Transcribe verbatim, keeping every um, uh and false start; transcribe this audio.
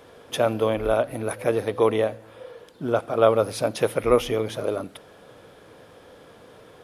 escuchando en, la, en las calles de Coria las palabras de Sánchez Ferlosio, que se adelantó.